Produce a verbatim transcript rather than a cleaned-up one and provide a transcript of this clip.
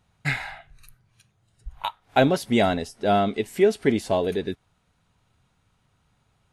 I must be honest, um, it feels pretty solid at the